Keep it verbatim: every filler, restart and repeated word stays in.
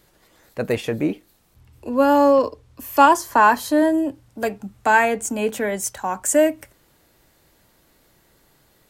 that they should be? Well, fast fashion, like, by its nature is toxic.